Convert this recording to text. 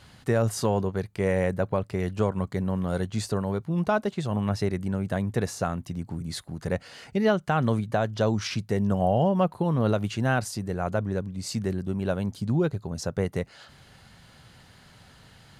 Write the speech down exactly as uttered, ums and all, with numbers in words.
al sodo perché è da qualche giorno che non registro nuove puntate, ci sono una serie di novità interessanti di cui discutere. In realtà novità già uscite no, ma con l'avvicinarsi della W W D C del duemilaventidue, che come sapete